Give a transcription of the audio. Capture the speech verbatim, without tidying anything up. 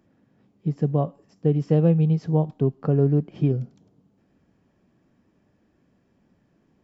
it's about thirty seven minutes' walk to Kelulut Hill